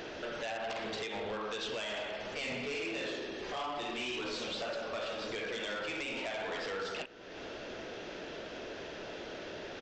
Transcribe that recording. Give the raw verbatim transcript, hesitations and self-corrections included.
put that on the table and work this way. And Dave has prompted me with some sets of questions to go through. There are a few main categories. There's